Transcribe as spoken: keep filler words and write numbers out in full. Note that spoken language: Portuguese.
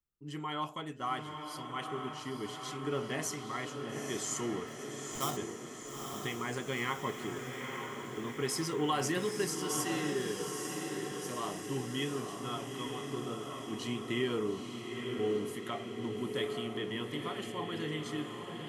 de maior qualidade, são mais produtivas, te engrandecem mais como pessoa, sabe? Não tem mais a ganhar com aquilo. Eu não precisa, o lazer não precisa ser, sei lá, dormir na cama todo o dia inteiro ou ficar no botequinho bebendo. Tem várias formas de a gente